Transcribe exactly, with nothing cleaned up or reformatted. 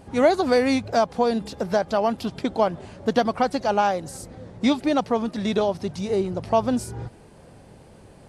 You raise a very uh, point that I want to pick on, the Democratic Alliance. You've been a provincial leader of the D A in the province.